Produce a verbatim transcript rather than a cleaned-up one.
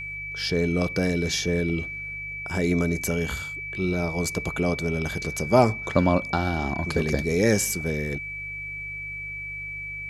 השאלות האלה של האם אני צריך לארוז את הפקלאות וללכת לצבא. כלומר, אה, אוקיי. ולהתגייס ו...